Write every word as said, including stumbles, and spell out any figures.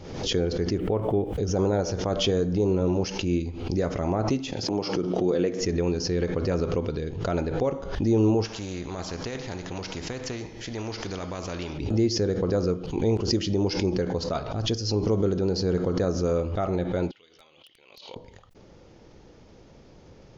și respectiv porcul. Examinarea se face din mușchii diafragmatici, sunt mușchiuri cu elecție de unde se recoltează probe de carne de porc, din mușchii maseteri, adică mușchii feței și din mușchii de la baza limbii. De aici se recoltează inclusiv și din mușchii intercostali. Acestea sunt probele de unde se recoltează carne pentru